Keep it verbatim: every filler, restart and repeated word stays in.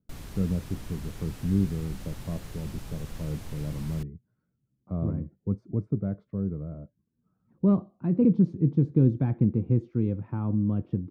So that's just the, the first mover, but Foxwell just got acquired for a lot of money. Um, right. What's what's the backstory to that? Well, I think it just it just goes back into history of how much of